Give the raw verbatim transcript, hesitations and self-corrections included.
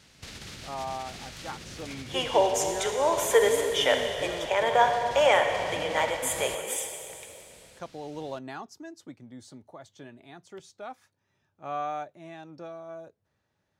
Uh, I've got some... He holds dual citizenship in Canada and the United States. A couple of little announcements. We can do some question and answer stuff. Uh, and uh,